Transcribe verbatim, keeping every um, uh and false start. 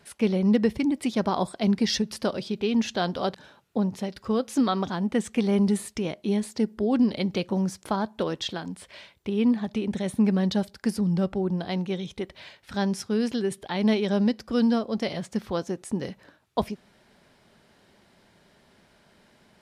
Das Gelände befindet sich aber auch ein geschützter Orchideenstandort und seit kurzem am Rand des Geländes der erste Bodenentdeckungspfad Deutschlands. Den hat die Interessengemeinschaft Gesunder Boden eingerichtet. Franz Rösel ist einer ihrer Mitgründer und der erste Vorsitzende. Offiziell